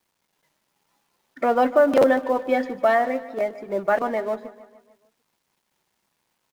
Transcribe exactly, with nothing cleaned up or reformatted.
Rodolfo envió una copia a su padre, quien, sin embargo, negó su existencia.